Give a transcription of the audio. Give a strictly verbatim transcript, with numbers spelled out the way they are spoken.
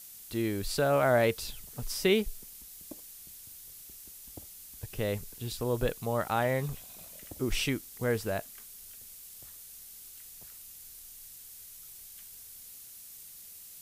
do. So, alright. Let's see. Okay, just a little bit more iron. Ooh, shoot. Where's that?